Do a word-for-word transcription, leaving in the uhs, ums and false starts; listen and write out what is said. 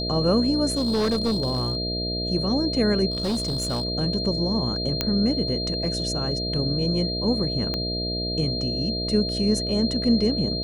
Although he was the Lord of the law, he voluntarily placed himself under the law and permitted it to exercise dominion over him, indeed, to accuse and to condemn him.